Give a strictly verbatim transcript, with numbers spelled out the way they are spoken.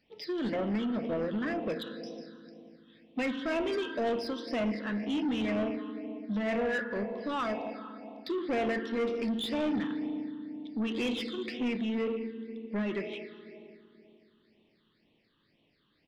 to learning a foreign language. My family also sends an email, letter, or card to relatives in China. We each contribute, write a few